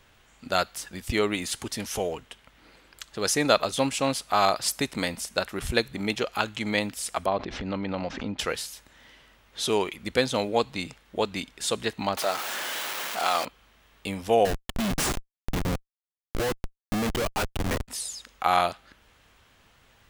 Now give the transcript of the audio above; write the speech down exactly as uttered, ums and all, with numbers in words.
that the theory is putting forward. So we're saying that assumptions are statements that reflect the major arguments about a phenomenon of interest. So it depends on what the what the subject matter uh, involved, what major arguments are